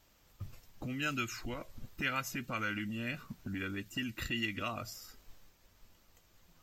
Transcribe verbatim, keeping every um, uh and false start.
Combien de fois, terrassé par la lumière, lui avait-il crié grâce!